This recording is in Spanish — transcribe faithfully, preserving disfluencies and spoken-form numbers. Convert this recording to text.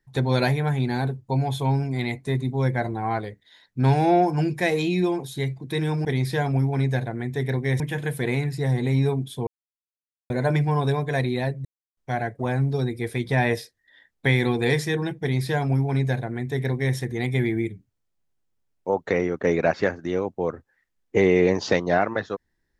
te podrás imaginar cómo son en este tipo de carnavales. No, nunca he ido, sí he tenido una experiencia muy bonita, realmente creo que muchas referencias he leído sobre, pero ahora mismo no tengo claridad para cuándo, de qué fecha es, pero debe ser una experiencia muy bonita, realmente creo que se tiene que vivir. Ok, ok, gracias Diego por eh, enseñarme eso.